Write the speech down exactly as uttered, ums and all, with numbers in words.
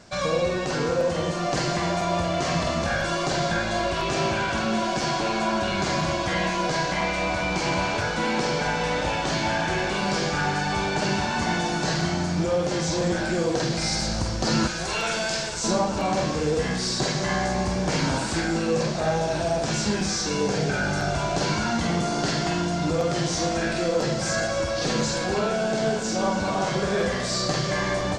Love is a ghost, just words on my lips.